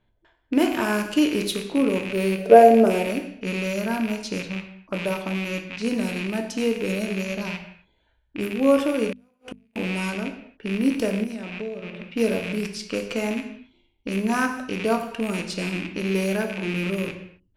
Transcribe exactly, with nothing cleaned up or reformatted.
Me a ki i cukulu grade praimari i lera me cito odoko nget jinari ma tye bene i lera iwoto idog tum kumalo pi mita mia aboro ki pyera abic keken ingak idog tung acam i lera Gulu road.